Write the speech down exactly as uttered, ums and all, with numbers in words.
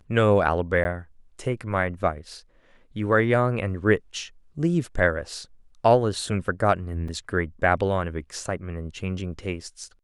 No, Albert, take my advice. You are young and rich. Leave Paris. All is soon forgotten in this great Babylon of excitement and changing tastes.